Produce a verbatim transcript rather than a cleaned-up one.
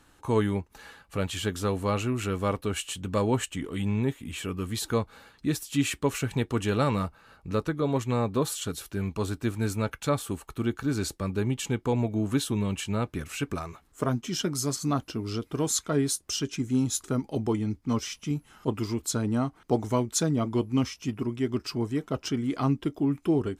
pokoju. Franciszek zauważył, że wartość dbałości o innych i środowisko jest dziś powszechnie podzielana, dlatego można dostrzec w tym pozytywny znak czasów, który kryzys pandemiczny pomógł wysunąć na pierwszy plan. Franciszek zaznaczył, że troska jest przeciwieństwem obojętności, odrzucenia, pogwałcenia godności drugiego człowieka, czyli antykultury,